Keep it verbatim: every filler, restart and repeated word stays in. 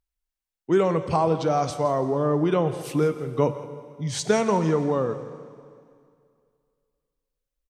We don't apologize for our word. We don't flip and go. You stand on your word.